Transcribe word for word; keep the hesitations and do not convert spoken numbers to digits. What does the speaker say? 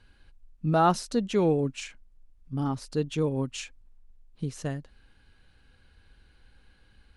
"Master George, Master George," he said.